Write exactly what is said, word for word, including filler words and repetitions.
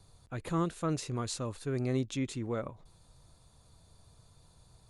I can't fancy myself doing any duty well.